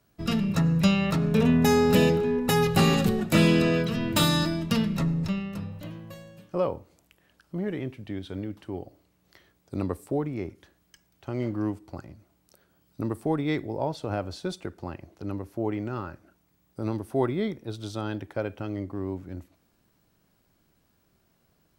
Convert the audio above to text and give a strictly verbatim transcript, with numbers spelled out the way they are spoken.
Hello, I'm here to introduce a new tool, the number forty-eight tongue and groove plane. Number forty-eight will also have a sister plane, the number forty-nine. The number forty-eight is designed to cut a tongue and groove in